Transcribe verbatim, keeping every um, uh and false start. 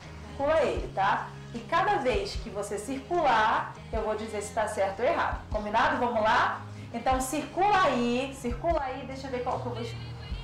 Pula ele, tá? E cada vez que você circular, eu vou dizer se está certo ou errado. Combinado? Vamos lá? Então circula aí, circula aí, deixa eu ver qual que eu vou...